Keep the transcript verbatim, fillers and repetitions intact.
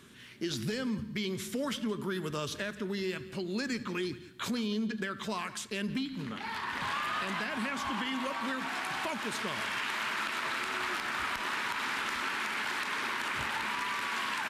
is them being forced to agree with us after we have politically cleaned their clocks and beaten them. And that has to be what we're focused on.